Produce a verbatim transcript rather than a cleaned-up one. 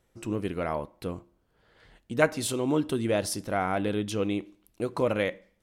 uno virgola otto. I dati sono molto diversi tra le regioni e occorre